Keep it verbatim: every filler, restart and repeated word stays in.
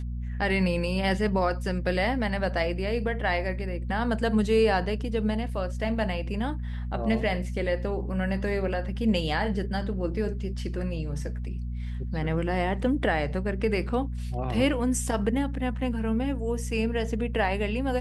अरे नहीं नहीं, ऐसे बहुत सिंपल है, मैंने बता ही दिया, एक बार ट्राई करके देखना। मतलब मुझे याद है कि जब मैंने फर्स्ट टाइम बनाई थी ना अपने हाँ। फ्रेंड्स के लिए, तो उन्होंने तो ये बोला था कि नहीं यार, जितना तू बोलती हो उतनी अच्छी तो नहीं हो सकती। अच्छा। मैंने बोला यार तुम ट्राई तो करके देखो। हाँ हाँ। फिर उन सब ने अपने अपने घरों में वो सेम रेसिपी ट्राई कर ली, मगर